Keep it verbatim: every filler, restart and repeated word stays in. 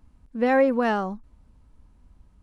Very well.